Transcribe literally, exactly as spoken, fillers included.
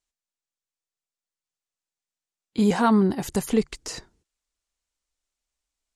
I hamn efter flykt.